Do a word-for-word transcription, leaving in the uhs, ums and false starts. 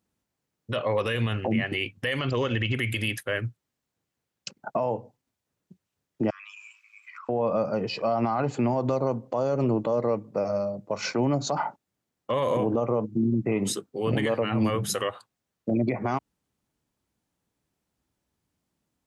لا هو دايما أو يعني دايما هو اللي بيجيب الجديد، فاهم. اه يعني هو آه، ش- انا عارف ان هو درب بايرن ودرب آه، برشلونة صح، اه اه. ودرب مين تاني، وبص- ونجح ودرب معاهم قوي مين بصراحه. ونجح معاهم.